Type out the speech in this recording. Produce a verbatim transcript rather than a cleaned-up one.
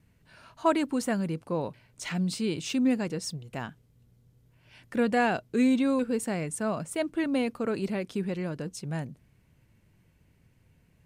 허리 부상을 입고 잠시 쉼을 가졌습니다. 그러다 의류 회사에서 샘플 메이커로 일할 기회를 얻었지만